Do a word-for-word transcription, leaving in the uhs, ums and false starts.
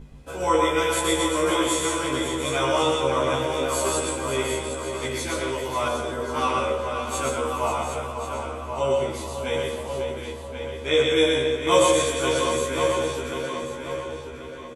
For the United States Marines, in Alonzo have consistently exemplified their honor exemplified, always faithful. They have been most